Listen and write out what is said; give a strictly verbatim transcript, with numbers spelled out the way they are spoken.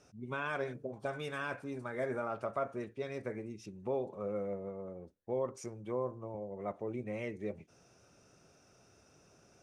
di mare incontaminati, magari dall'altra parte del pianeta, che dici, boh, eh, forse un giorno la Polinesia.